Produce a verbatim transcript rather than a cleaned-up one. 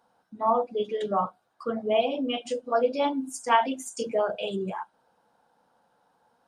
North Little Rock, Conway Metropolitan Statistical Area.